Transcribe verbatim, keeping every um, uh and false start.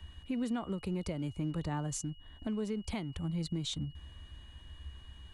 He was not looking at anything but Alison, and was intent on his mission.